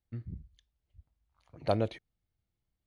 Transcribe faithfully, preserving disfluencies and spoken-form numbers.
Hm. Und dann natür